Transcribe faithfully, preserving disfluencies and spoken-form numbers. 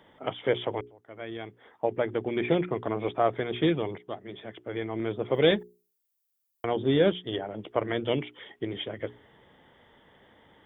es fes segons el que deien el plec de condicions, com que no s'estava fent així, doncs va iniciar expedient el mes de febrer, en els dies, i ara ens permet doncs, iniciar aquest